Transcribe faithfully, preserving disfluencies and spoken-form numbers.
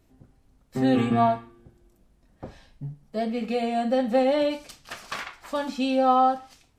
für immer. Denn wir gehen den Weg von hier